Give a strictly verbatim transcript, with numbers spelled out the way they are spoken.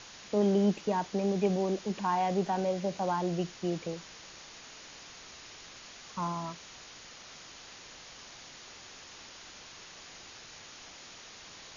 तो ली थी आपने, मुझे बोल उठाया भी था, मेरे से सवाल भी किए थे। हाँ।